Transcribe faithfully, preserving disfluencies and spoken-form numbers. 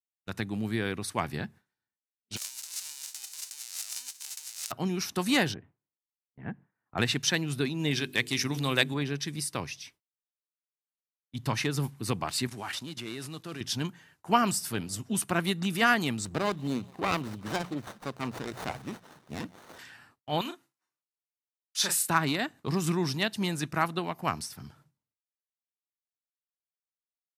Dlatego mówię o Jarosławie, że on już w to wierzy, nie? Ale się przeniósł do innej, jakiejś równoległej rzeczywistości. I to się, zobaczcie, właśnie dzieje z notorycznym kłamstwem, z usprawiedliwianiem zbrodni, kłamstw, grzechów, co tam człowiek sadzi, nie? On przestaje rozróżniać między prawdą a kłamstwem.